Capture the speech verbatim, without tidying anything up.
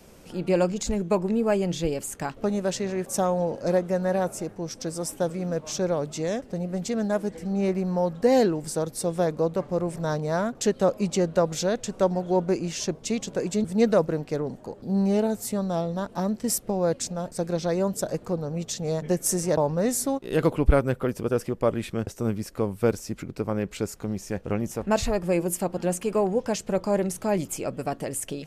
i biologicznych Bogumiła Jędrzejewska. Ponieważ jeżeli całą regenerację puszczy zostawimy przyrodzie, to nie będziemy nawet mieli modelu wzorcowego do porównania, czy to idzie dobrze, czy to mogłoby iść szybciej, czy to idzie w niedobrym kierunku. Nieracjonalna, antyspołeczna, zagrażająca ekonomicznie decyzja, pomysł. Jako Klub Radnych Koalicji Obywatelskiej poparliśmy stanowisko w wersji przygotowanej przez Komisję Rolnictwa. Marszałek województwa podlaskiego Łukasz Prokorym z Koalicji Obywatelskiej.